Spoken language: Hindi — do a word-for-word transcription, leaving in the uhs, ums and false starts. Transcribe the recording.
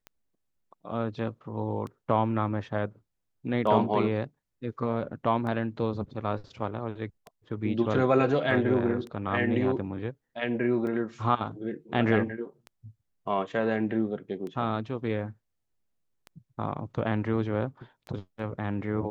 और जब वो टॉम नाम है शायद, नहीं टॉम टॉम तो हॉल। ये है। एक और टॉम हैरेंड तो सबसे लास्ट वाला है, और एक जो बीच दूसरे वाला जो वाला जो एंड्रयू है ग्रिल, उसका नाम नहीं एंड्रयू याद है मुझे। एंड्रयू ग्रिल, हाँ, एंड्रयू। एंड्रयू। हाँ शायद एंड्रयू करके कुछ है। हाँ जो भी है। हाँ तो एंड्रयू जो है, तो जब एंड्रयू